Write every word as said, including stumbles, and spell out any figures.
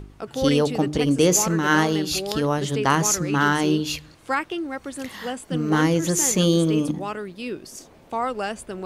que eu compreendesse mais, que eu ajudasse mais, mas assim,